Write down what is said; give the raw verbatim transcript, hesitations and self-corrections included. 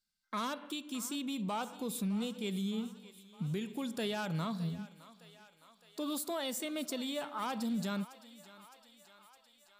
आपकी किसी भी बात को सुनने के लिए बिल्कुल तैयार ना हो। तो दोस्तों ऐसे में चलिए आज हम जानते